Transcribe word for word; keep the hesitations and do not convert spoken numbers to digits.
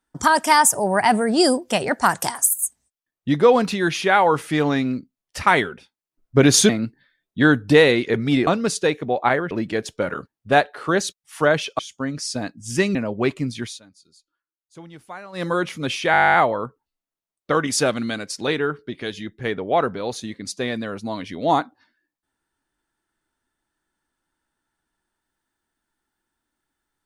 Podcasts or wherever you get your podcasts. You go into your shower feeling tired, but assuming your day immediately, unmistakable Irish gets better. That crisp, fresh spring scent zing and awakens your senses. So when you finally emerge from the shower thirty-seven minutes later, because you pay the water bill so you can stay in there as long as you want,